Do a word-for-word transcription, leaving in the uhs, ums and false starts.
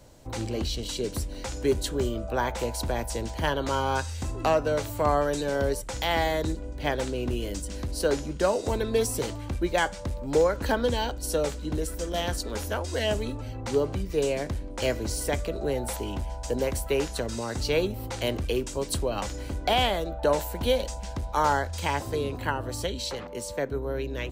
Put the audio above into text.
relationships between black expats in Panama, other foreigners, and Panamanians. So you don't want to miss it. We got more coming up, so if you missed the last one, don't worry. We'll be there every second Wednesday. The next dates are March eighth and April twelfth. And don't forget, our Cafe and Conversation is February ninth.